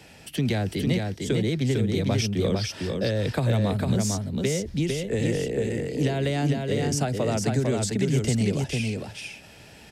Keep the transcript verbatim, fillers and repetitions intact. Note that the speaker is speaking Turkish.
üstün geldiğini, üstün geldiğini söyleyebilirim, söyleyebilirim diye başlıyor, diye başlıyor e, kahramanımız, kahramanımız ve bir, ve bir e, e, ilerleyen, ilerleyen sayfalarda, sayfalarda görüyoruz ki bir yeteneği var. Yeteneği var.